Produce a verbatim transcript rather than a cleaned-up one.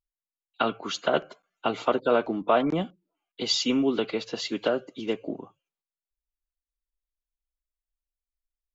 Al costat, el far que l'acompanya és símbol d'aquesta ciutat i de Cuba.